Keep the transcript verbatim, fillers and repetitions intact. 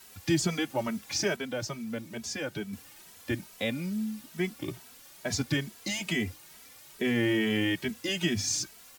Det er sådan lidt, hvor man ser den der sådan, man, man ser den, den anden vinkel. Altså den ikke, øh, den ikke